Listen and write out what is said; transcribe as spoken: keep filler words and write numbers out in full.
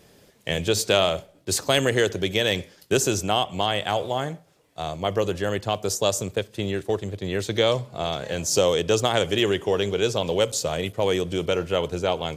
And just a disclaimer here at the beginning, this is not my outline. Uh, my brother Jeremy taught this lesson fifteen years, fourteen, fifteen years ago, uh, and so it does not have a video recording, but it is on the website. He probably will do a better job with his outline